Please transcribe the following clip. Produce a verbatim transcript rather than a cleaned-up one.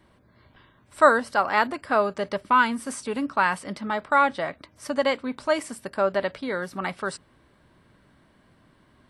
First, I'll add the code that defines the student class into my project so that it replaces the code that appears when I first